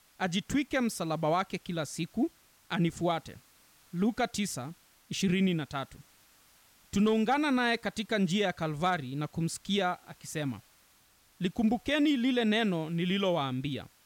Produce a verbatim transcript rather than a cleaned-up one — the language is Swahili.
ajitwike msalaba wake kila siku, anifuate. Luka tisa ishirini na tatu. Tunaungana naye katika njia ya Kalvari na kumsikia akisema, likumbukeni lile neno nililowaambia,